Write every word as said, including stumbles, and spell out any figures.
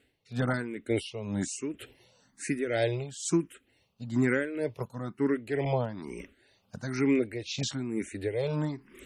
Федеральный конституционный суд, Федеральный суд и Генеральная прокуратура Германии, а также многочисленные федеральные